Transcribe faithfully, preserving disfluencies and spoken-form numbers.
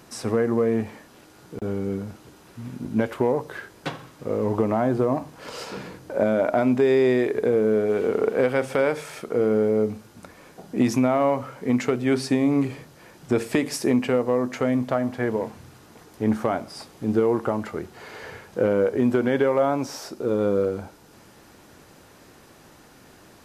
railway uh, network uh, organizer, uh, and the uh, R F F uh, is now introducing the fixed interval train timetable in France, in the whole country. Uh, in the Netherlands, uh,